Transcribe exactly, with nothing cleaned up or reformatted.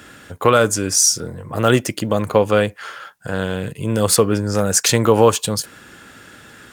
koledzy z nie wiem, analityki bankowej, inne osoby związane z księgowością,